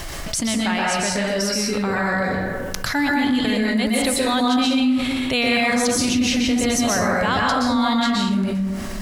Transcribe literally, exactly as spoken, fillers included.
and advice for those who are currently either in the midst of launching their holistic nutrition business or are about to launch.